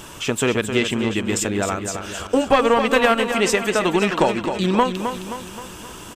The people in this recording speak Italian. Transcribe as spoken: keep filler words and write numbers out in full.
Ascensore per dieci minuti e via salita l'ansia. Un povero uomo italiano infine si è infettato con il Covid. Il mondo